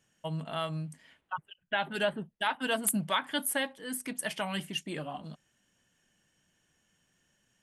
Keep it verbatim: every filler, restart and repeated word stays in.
Um, ähm, dafür, dass es, dafür, dass es ein Backrezept ist, gibt es erstaunlich viel Spielraum.